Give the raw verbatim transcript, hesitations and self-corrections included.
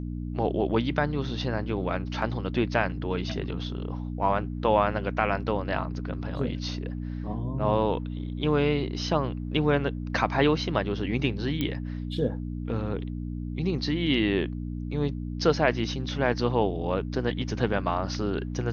我我我一般就是现在就玩传统的对战多一些，就是玩玩都玩那个大乱斗那样子，跟朋友一起。哦。然后因为像因为那卡牌游戏嘛，就是云顶之弈。是。呃，云顶之弈，因为这赛季新出来之后，我真的一直特别忙，是真的